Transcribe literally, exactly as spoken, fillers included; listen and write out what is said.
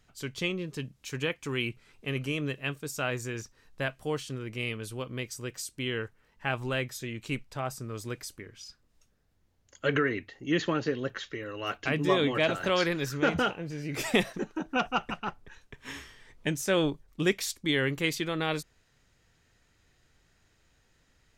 So changing to trajectory in a game that emphasizes that portion of the game is what makes Lick Spear have legs, so you keep tossing those Lick Spears. Agreed. You just want to say Lick Spear a lot. I do. You got to throw it in as many times as you can. And so Lick Spear, in case you don't know how to